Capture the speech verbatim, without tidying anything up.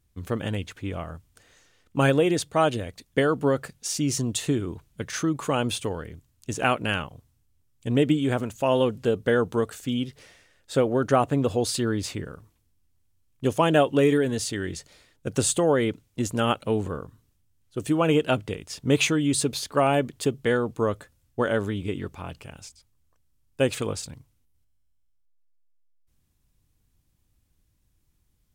from N H P R. My latest project, Bear Brook Season two, a true crime story, is out now. And maybe you haven't followed the Bear Brook feed, so we're dropping the whole series here. You'll find out later in this series that the story is not over. So if you want to get updates, make sure you subscribe to Bear Brook wherever you get your podcasts. Thanks for listening.